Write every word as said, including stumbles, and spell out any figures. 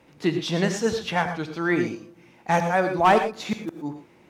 to Genesis chapter three, as I would like to